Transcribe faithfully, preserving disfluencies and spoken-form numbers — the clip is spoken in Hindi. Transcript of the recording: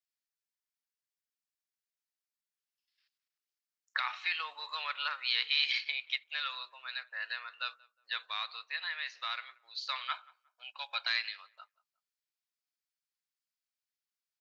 काफ़ी लोगों को मतलब यही कितने लोगों को मैंने पहले मतलब जब बात होती है ना मैं इस बारे में पूछता हूँ ना, उनको पता ही नहीं होता।